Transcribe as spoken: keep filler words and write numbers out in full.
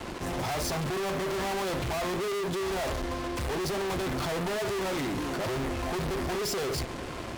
हा संपूर्ण प्रकरणामुळे पालघर जिल्ह्यात पोलिसांमध्ये खळबळच उडाली, कारण खुद्द पोलिसच